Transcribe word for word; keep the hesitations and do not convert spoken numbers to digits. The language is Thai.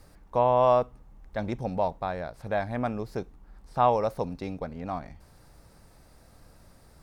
ก็อย่างที่ผมบอกไปอ่ะแสดงให้มันรู้สึกเศร้าและสมจริงกว่านี้หน่อย